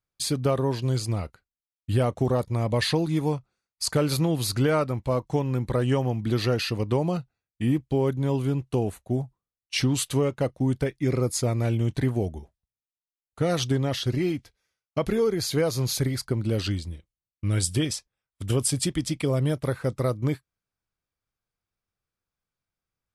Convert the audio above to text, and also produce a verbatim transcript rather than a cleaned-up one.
дорожный знак. Я аккуратно обошел его, скользнул взглядом по оконным проемам ближайшего дома и поднял винтовку, чувствуя какую-то иррациональную тревогу. Каждый наш рейд априори связан с риском для жизни. Но здесь, в двадцати пяти километрах от родных